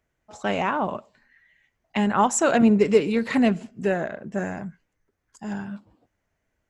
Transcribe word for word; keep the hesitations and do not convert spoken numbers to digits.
play out. And also, I mean, the, the, you're kind of the, the, uh,